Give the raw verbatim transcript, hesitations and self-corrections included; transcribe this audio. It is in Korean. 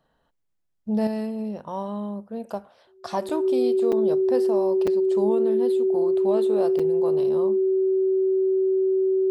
네. 아 그러니까 가족이 좀 옆에서 계속 조언을 해 주고 도와줘야 되는 거네요.